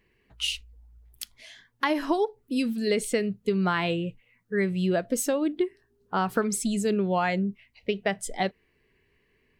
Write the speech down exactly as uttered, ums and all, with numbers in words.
I hope you've listened to my review episode uh, from season one. I think that's ep-